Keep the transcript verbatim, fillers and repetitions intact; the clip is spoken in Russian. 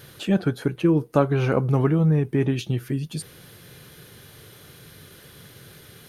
Комитет утвердил также обновленные перечни физических